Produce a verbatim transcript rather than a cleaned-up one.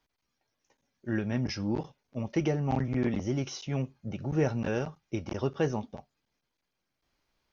Le même jour ont également lieu les élections des gouverneurs et des représentants.